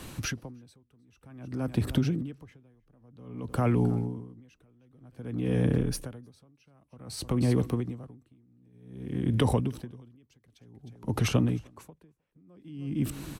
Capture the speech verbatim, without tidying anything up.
Przypomnę, są to mieszkania dla tych, którzy nie posiadają prawa do lokalu mieszkalnego na terenie Starego Sącza oraz spełniają odpowiednie warunki dochodów. Te dochody nie przekraczają określonej kwoty. No i